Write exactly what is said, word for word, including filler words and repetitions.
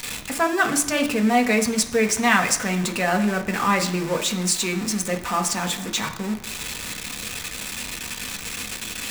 "If I'm not mistaken, there goes Miss Briggs now," exclaimed a girl who had been idly watching the students as they passed out of the chapel.